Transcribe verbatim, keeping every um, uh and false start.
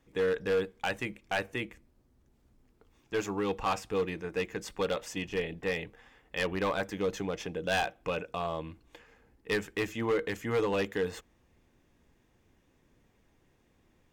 They're, they're, I think I think there's a real possibility that they could split up C J and Dame, and we don't have to go too much into that. But um, if if you were if you were the Lakers,